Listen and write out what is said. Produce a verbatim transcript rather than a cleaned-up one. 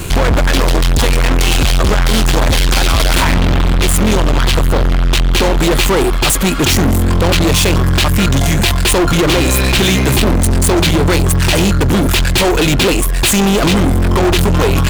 Boy Battle, J M E, a rap retard, and out the hat. It's me on the microphone. Don't be afraid, I speak the truth. Don't be ashamed, I feed the youth. So be amazed, kill eat the foods, so be erased. I eat the booth, totally blazed. See me and move, go different way.